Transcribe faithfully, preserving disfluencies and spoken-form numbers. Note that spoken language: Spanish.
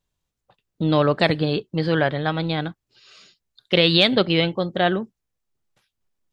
No lo cargué mi celular en la mañana, creyendo que iba a encontrar luz